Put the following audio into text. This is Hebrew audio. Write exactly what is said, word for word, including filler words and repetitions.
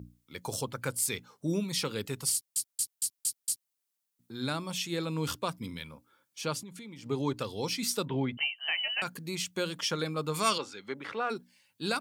לקוחות הקצה, הוא משרת את הס... למה שיהיה לנו אכפת ממנו? שהסניפים ישברו את הראש, יסתדרו איתי. להקדיש פרק שלם לדבר הזה, ובכלל, למה